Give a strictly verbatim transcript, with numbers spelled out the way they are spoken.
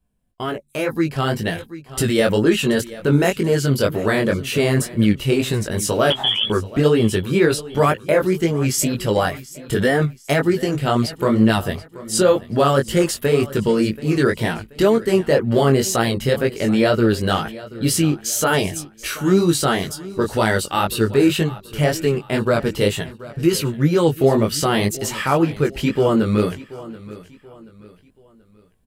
on every continent. To the evolutionist, the mechanisms of random chance, mutations, and selection for billions of years brought everything we see to life. To them, everything comes from nothing. So, while it takes faith to believe either account, don't think that one is scientific and the other is not. You see, science, true science, requires observation, testing, and repetition. This real form of science is how we put people on the moon.